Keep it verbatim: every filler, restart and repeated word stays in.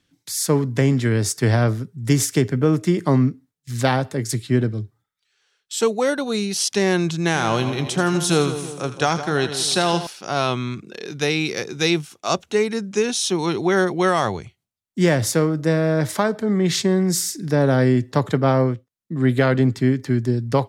so dangerous to have this capability on that executable. So where do we stand now in, in terms of, of Docker itself? Um, they they've updated this. Where where are we? Yeah. So the file permissions that I talked about regarding to to the doc